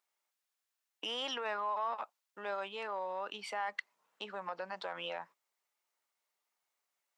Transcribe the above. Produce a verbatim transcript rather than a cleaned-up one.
Y luego, luego llegó Isaac y fuimos donde tu amiga.